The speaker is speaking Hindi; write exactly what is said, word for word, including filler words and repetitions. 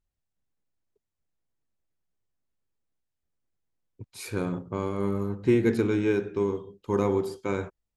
अच्छा, अ, ठीक है, चलो, ये तो थोड़ा बहुत इसका है।